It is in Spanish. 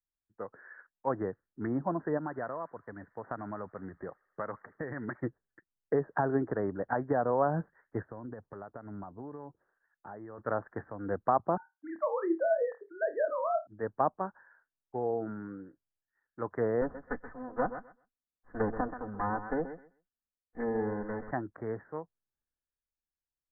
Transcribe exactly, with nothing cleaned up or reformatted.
Perfecto. Oye, mi hijo no se llama Yaroa porque mi esposa no me lo permitió, pero créeme, es algo increíble. Hay Yaroas que son de plátano maduro, hay otras que son de papa, Mi favorita es la Yaroa. de papa con lo que es pechuga, le echan tomate, eh, le echan queso